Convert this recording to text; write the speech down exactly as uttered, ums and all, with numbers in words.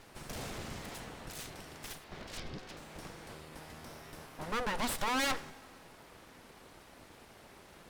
Remember this door?